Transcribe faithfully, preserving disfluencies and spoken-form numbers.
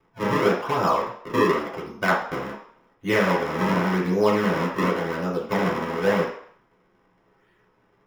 The red cloud rose to the backbone, yelled and remembered one man putting another bone over there.